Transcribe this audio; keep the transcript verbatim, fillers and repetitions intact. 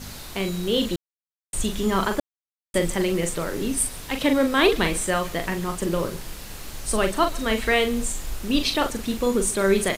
and maybe seeking out other and telling their stories, I can remind myself that I'm not alone. So I talked to my friends, reached out to people whose stories I